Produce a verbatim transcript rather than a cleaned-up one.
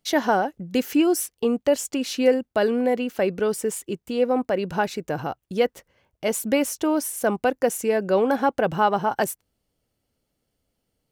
एषः डिफ्यूस् interstitial pulmonary फैब्रोसिस् इत्येवं परिभाषितः यत् एस्बेस्टोस् सम्पर्कस्य गौणः प्रभावः अस्ति।